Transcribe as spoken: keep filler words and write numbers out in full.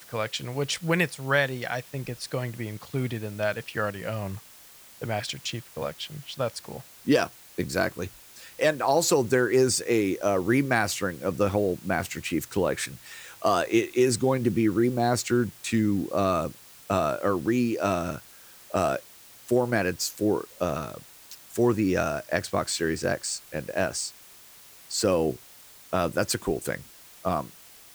collection, which when it's ready, I think it's going to be included in that if you already own the Master Chief Collection. So that's cool. Yeah, exactly. And also there is a uh, remastering of the whole Master Chief Collection. Uh, it is going to be remastered to uh, uh, or re uh, uh, formatted for uh, for the uh, Xbox Series X and S. So uh, that's a cool thing. Um,